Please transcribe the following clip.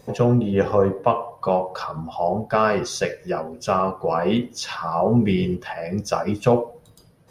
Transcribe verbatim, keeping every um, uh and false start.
鐘意去北角琴行街食油炸鬼炒麵艇仔粥